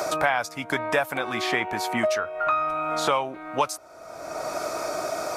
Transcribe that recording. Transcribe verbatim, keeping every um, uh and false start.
past, he could definitely shape his future. So, what's